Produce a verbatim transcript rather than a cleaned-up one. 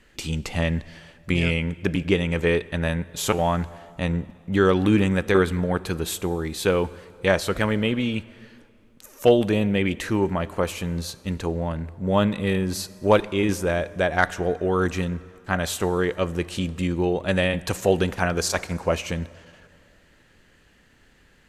eighteen ten being yeah. the beginning of it, and then so on. And you're alluding that there is more to the story. So yeah, so can we maybe fold in maybe two of my questions into one? One is, what is that that actual origin kind of story of the keyed bugle? And then to fold in kind of the second question,